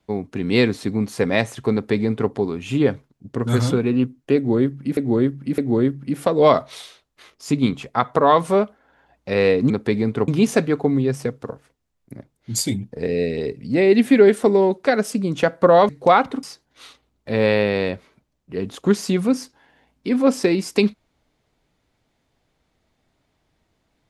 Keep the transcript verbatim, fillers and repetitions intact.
o primeiro, segundo semestre, quando eu peguei antropologia, o professor Aham. ele pegou e e pegou e e pegou e e falou, ó, seguinte, a prova, é, quando eu peguei antropologia, ninguém sabia como ia ser a prova, né? Sim. É, e aí ele virou e falou, cara, seguinte, a prova, quatro é, é, discursivas, e vocês têm